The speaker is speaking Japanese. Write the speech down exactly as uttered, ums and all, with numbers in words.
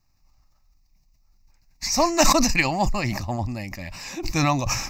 そんなことよりおもろいかおもんないかや。で、なんか、